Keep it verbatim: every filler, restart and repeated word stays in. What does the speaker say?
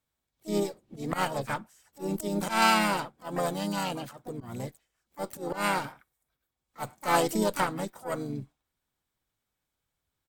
ที่ดีมากเลยครับจริงๆถ้าประเมินง่ายๆนะครับคุณหมอเล็กก็คือว่าปัจจัยที่จะทำให้คน